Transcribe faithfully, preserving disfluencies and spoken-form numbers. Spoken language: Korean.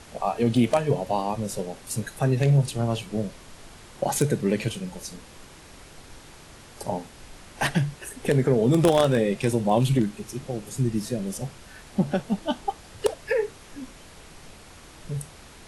아 여기 빨리 와봐 하면서 막 무슨 급한 일 생긴 것처럼 해가지고 왔을 때 놀래켜주는 거지. 어. 걔는 그럼 오는 동안에 계속 마음 졸이고 있겠지. 어 무슨 일이지 하면서.